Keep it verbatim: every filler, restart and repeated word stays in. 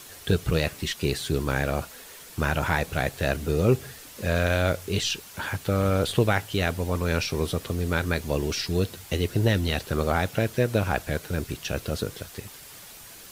több projekt is készül már a, már a Hypewriterből, és hát a Szlovákiában van olyan sorozat, ami már megvalósult. Egyébként nem nyerte meg a Hypewriter, de a Hypewriter nem pitchelte az ötletét.